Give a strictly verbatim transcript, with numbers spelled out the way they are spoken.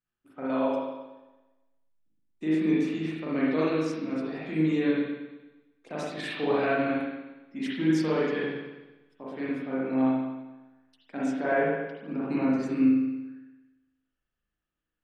Verlaut. Definitiv bei McDonald's immer so Happy Meal, Plastikstrohhalme, die Spielzeuge, auf jeden Fall immer ganz geil. Und auch immer diesen